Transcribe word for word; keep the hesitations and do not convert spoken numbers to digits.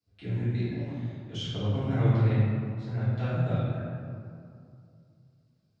On hyvin, Joo. jos katon paperoita, niin se näyttää hyvältä.